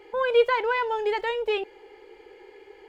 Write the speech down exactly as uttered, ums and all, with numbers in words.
อุ้ยดีใจด้วยมึงดีใจด้วยจริงๆ